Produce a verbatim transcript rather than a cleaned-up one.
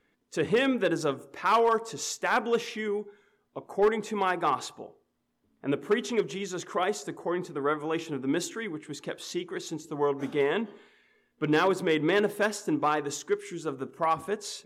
To him that is of power to establish you according to my gospel, and the preaching of Jesus Christ according to the revelation of the mystery, which was kept secret since the world began, but now is made manifest, and by the scriptures of the prophets